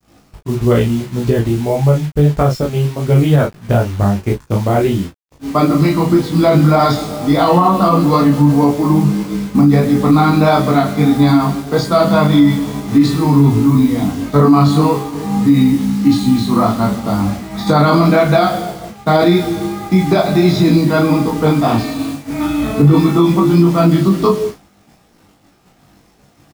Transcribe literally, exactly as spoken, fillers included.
Kedua ini menjadi momen pentas seni menggeliat dan bangkit kembali. Pandemi covid sembilan belas di awal tahun dua ribu dua puluh menjadi penanda berakhirnya pesta tari di seluruh dunia, termasuk di I S I Surakarta. Secara mendadak, tari tidak diizinkan untuk pentas. Gedung-gedung pertunjukan ditutup,